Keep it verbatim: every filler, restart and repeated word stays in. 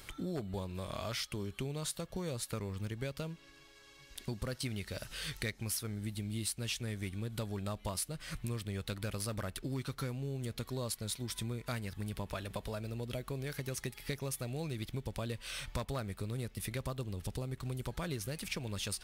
Оба-на, а что это у нас такое? Осторожно, ребята. У противника, как мы с вами видим, есть ночная ведьма, это довольно опасно, нужно ее тогда разобрать. Ой, какая молния-то классная, слушайте, мы... А, нет, мы не попали по пламенному дракону, я хотел сказать, какая классная молния, ведь мы попали по пламику, но нет, нифига подобного, по пламику мы не попали, и знаете, в чем у нас сейчас